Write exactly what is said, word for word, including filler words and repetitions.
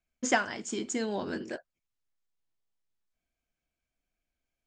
想来接近我们的。